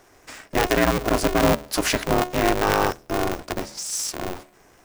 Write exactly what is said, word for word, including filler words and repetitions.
Já tedy jenom rozeberu, co všechno je na tady